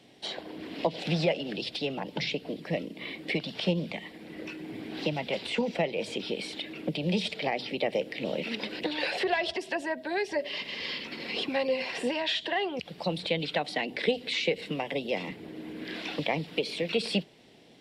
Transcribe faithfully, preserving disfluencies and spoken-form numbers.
Ob wir ihm nicht jemanden schicken können für die Kinder. Jemand, der zuverlässig ist und ihm nicht gleich wieder wegläuft. Vielleicht ist er sehr böse. Ich meine, sehr streng. Du kommst ja nicht auf sein Kriegsschiff, Maria. Und ein bisschen Disziplin